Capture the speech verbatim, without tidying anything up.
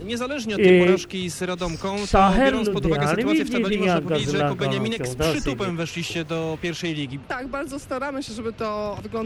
Niezależnie od tej porażki z Radomką, to biorąc pod uwagę sytuację w tabeli, można powiedzieć, że jako Beniaminek z przytupem weszliście do pierwszej ligi. Tak, bardzo staramy się, żeby to wyglądało.